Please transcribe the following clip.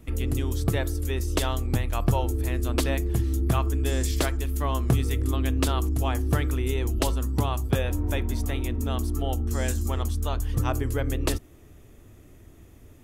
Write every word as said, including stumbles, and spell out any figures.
Making new steps, this young man got both hands on deck. I've been distracted from music long enough. Quite frankly, it wasn't rough. If faith be staying numb, small prayers when I'm stuck. I've been reminiscing.